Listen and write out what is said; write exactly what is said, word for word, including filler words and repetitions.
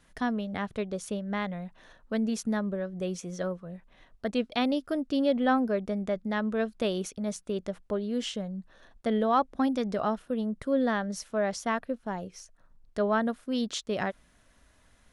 come in after the same manner when this number of days is over. But if any continued longer than that number of days in a state of pollution, the law appointed the offering two lambs for a sacrifice, the one of which they are